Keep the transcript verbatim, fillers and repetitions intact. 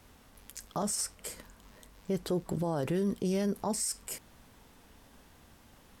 Ask. Jeg tok Varun i en ask.